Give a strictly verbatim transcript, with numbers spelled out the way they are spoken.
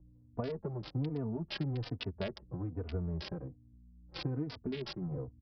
поэтому с ними лучше не сочетать выдержанные сыры. Сыры с плесенью